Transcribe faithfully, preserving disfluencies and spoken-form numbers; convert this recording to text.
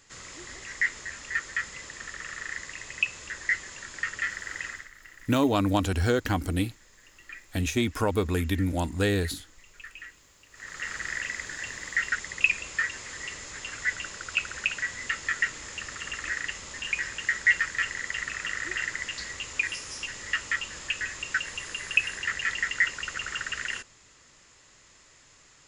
No one wanted her company, and she probably didn't want theirs.